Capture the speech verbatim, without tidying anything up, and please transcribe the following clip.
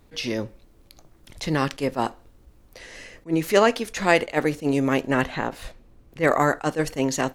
you to not give up. When you feel like you've tried everything, you might not have. There are other things out